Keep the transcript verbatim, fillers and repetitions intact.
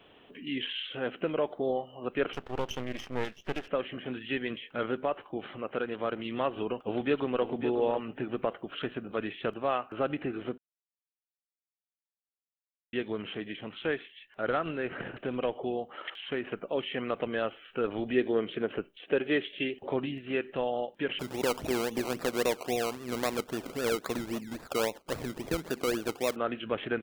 iż w tym roku za pierwsze półrocze mieliśmy czterysta osiemdziesiąt dziewięć wypadków na terenie Warmii i Mazur. W ubiegłym roku było tych wypadków sześćset dwadzieścia dwa, zabitych w ubiegłym sześćdziesiąt sześć, rannych w tym roku sześćset osiem, natomiast w ubiegłym siedemset czterdzieści. Kolizje to w pierwszym półroczu bieżącego roku mamy tych kolizji blisko osiem tysięcy, to jest dokładna liczba siedem